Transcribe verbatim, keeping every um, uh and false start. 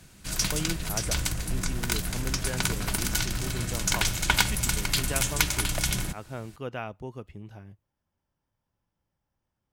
欢迎查找并订阅唐门之安的微信公众账号，具体的添加方式查看各大播客平台。